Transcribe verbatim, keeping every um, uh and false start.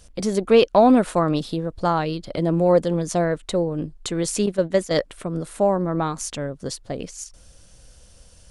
"It is a great honour for me," he replied, in a more than reserved tone, "to receive a visit from the former master of this place."